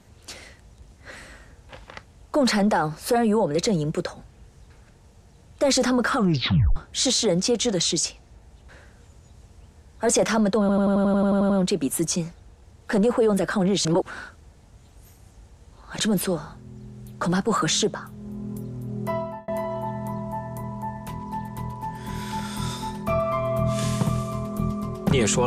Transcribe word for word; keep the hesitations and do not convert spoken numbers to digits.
共产党虽然与我们的阵营不同，但是他们抗日是世人皆知的事情，而且他们动用用这笔资金，肯定会用在抗日上。我这么做，恐怕不合适吧？ 你也说